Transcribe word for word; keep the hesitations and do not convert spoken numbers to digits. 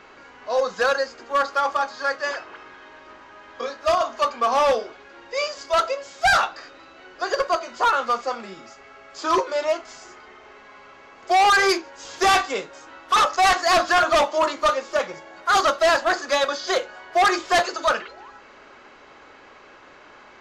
Oh, Zelda is the four Star Foxes like that? But lo and fucking behold, these fucking suck! Look at the fucking times on some of these. Two minutes, forty seconds! How fast is F-Zero go forty fucking seconds? That was a fast racing game, but shit, forty seconds of what?